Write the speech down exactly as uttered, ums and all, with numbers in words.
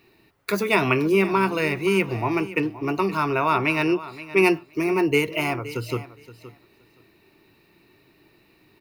ก็ทุกอย่างมันเงียบมากเลยอะพี่ ผมว่ามันเป็น มันต้องทำแล้วอะ ไม่งั้น ไม่งั้น ไม่งั้นมัน dead air แบบสุด ๆ